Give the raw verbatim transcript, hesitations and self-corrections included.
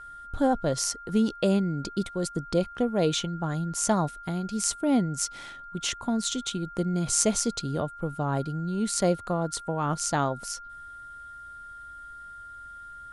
purpose, the end. It was the declaration by himself and his friends, which constitute the necessity of providing new safeguards for ourselves.